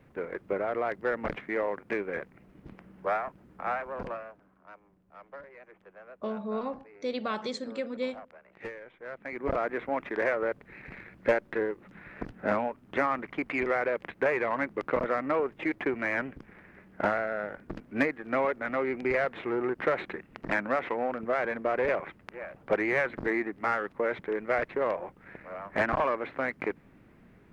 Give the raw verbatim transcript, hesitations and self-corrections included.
do it, but I'd like very much for you all to do that. Well, I will, uh, I'm, I'm very interested in it. ओहो, तेरी बातें सुन के मुझे Yes, I think it will. I just want you to have that, that, uh, I want John to keep you right up to date on it, because I know that you two men uh, need to know it, and I know you can be absolutely trusted. And Russell won't invite anybody else. Yes. But he has agreed at my request to invite you all. Well, and all of us think that